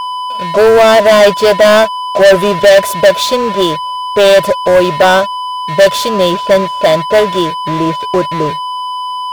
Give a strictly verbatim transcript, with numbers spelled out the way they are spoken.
ꯒꯣꯋꯥ ꯔꯥꯖ꯭ꯌꯗ ꯀꯣꯔꯕꯤꯚꯦꯛꯁ ꯚꯦꯛꯁꯤꯟꯒꯤ ꯄꯦꯗ ꯑꯣꯏꯕ ꯚꯦꯛꯁꯤꯅꯦꯁꯟ ꯁꯦꯟꯇꯔꯒꯤ ꯂꯤꯁ꯭ꯠ ꯎꯠꯂꯨ꯫